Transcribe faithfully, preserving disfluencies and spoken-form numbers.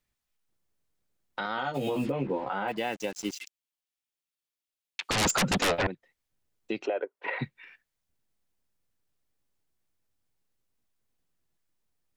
Ah, un mondongo. Ah, ya, ya, sí, sí. Conozco totalmente. Sí, claro.